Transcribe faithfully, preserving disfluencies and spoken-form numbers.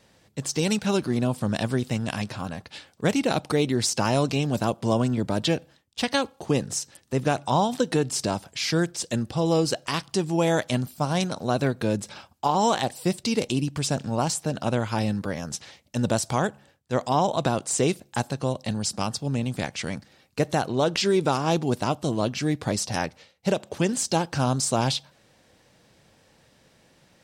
It's Danny Pellegrino from Everything Iconic. Ready to upgrade your style game without blowing your budget? Check out Quince. They've got all the good stuff, shirts and polos, activewear, and fine leather goods, all at fifty to eighty percent less than other high-end brands. And the best part? They're all about safe, ethical, and responsible manufacturing. Get that luxury vibe without the luxury price tag. Hit up quince.com slash